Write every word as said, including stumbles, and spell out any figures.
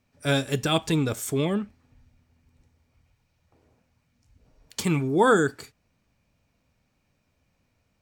uh, adopting the form can work